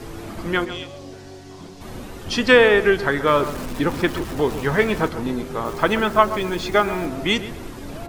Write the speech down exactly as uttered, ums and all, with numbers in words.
분명히 취재를 자기가 이렇게 도, 뭐 여행이 다 돈이니까 다니면서 할 수 있는 시간 및